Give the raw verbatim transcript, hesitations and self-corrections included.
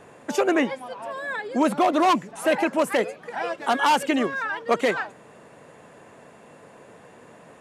Listen to me. Was God wrong? Sacred prostate. I'm asking you. Okay.